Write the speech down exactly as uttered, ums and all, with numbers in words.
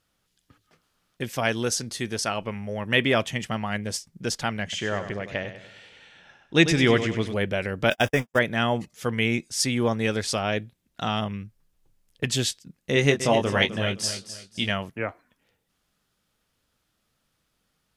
if I listen to this album more, maybe I'll change my mind this this time next year. Sure, I'll be like, like, hey, Lead to the Orgy was way better. But I think right now, for me, See You on the Other Side, um, it just, it hits it all hits the right all the notes, right notes, you know. Yeah.